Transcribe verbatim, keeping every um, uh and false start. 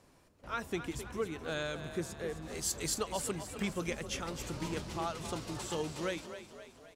I think it's brilliant uh, because um, it's, it's not often people get a chance to be a part of something so great.